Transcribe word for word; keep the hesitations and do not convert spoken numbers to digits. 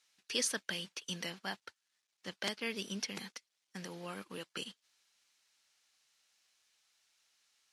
participate in the web, the better the internet and the world will be.